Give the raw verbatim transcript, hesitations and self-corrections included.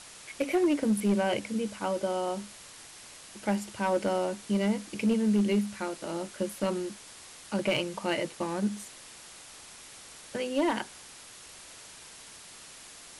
It can be concealer, it can be powder, pressed powder, you know, it can even be loose powder because some are getting quite advanced. But yeah.